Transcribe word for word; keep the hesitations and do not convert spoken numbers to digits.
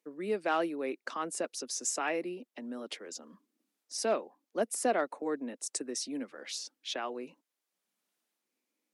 to reevaluate concepts of society and militarism. So, let's set our coordinates to this universe, shall we?